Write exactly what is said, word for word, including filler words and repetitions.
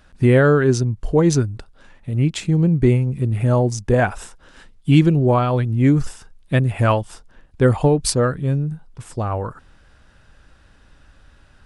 The air is empoisoned, and each human being inhales death. Even while in youth and health, their hopes are in the flower.